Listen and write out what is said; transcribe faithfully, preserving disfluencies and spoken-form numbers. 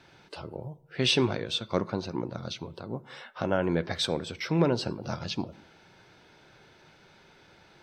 못하고 회심하여서 거룩한 삶을 나가지 못하고 하나님의 백성으로서 충만한 삶을 나가지 못.